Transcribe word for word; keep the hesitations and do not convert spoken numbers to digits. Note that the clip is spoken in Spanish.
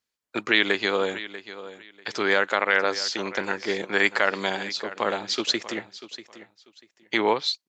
el privilegio de estudiar carreras sin tener que dedicarme a eso para subsistir. ¿Y vos?